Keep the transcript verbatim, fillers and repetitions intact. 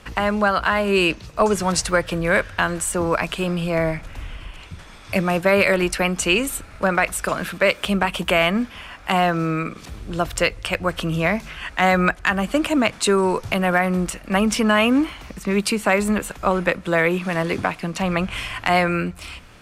Um, well, I always wanted to work in Europe, and so I came here in my very early twenties, went back to Scotland for a bit, came back again, um, loved it, kept working here. Um, and I think I met Joe in around ninety-nine, it was maybe two thousand, it's all a bit blurry when I look back on timing. Um,